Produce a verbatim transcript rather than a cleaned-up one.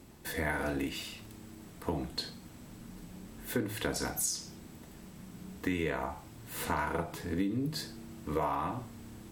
Gefährlich. Punkt. Fünfter Satz. Der Fahrtwind war